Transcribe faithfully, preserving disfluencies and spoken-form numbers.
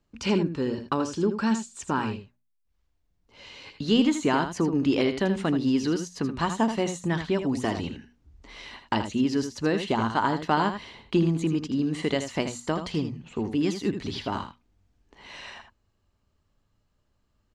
Tempel aus Lukas zwei. Jedes Jahr zogen die Eltern von Jesus zum Passafest nach Jerusalem. Als Jesus zwölf Jahre alt war, gingen sie mit ihm für das Fest dorthin, so wie es üblich war.